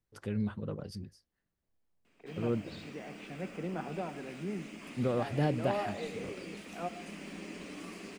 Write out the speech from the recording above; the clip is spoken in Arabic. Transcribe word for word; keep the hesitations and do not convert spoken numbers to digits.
كريم محمود عبد العزيز. كريم عبد الرد العزيز دي اكشنات كريم محمود عبد العزيز. لوحدها يعني اللي هو تضحك. اه